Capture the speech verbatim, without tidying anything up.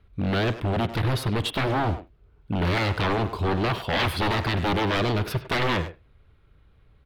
میں پوری طرح سمجھتا ہوں نیا اکاؤنٹ کھولنا خوف زدہ کر دینے والا لگ سکتا ہے۔